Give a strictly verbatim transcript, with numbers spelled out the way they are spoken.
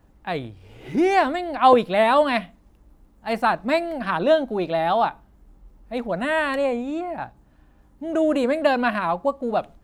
ไอ้เฮียแม่งเอาอีกแล้วไงไอสัตว์แม่งหาเรื่องกูอีกแล้วอ่ะไอหัวหน้าเนี่ยเฮียมึงดูดิแม่งเดินมาหาว่ากูแบบ